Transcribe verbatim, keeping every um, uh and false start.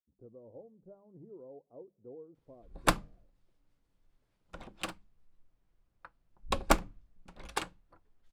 to the Hometown Hero Outdoors Podcast.